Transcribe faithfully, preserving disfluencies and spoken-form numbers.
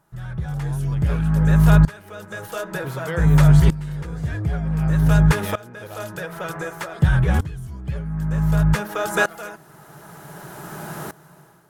It was a very interesting.